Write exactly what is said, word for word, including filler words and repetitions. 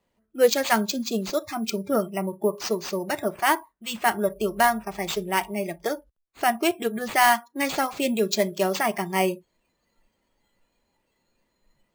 Người cho rằng chương trình rút thăm trúng thưởng là một cuộc xổ số bất hợp pháp, vi phạm luật tiểu bang và phải dừng lại ngay lập tức. Phán quyết được đưa ra ngay sau phiên điều trần kéo dài cả ngày.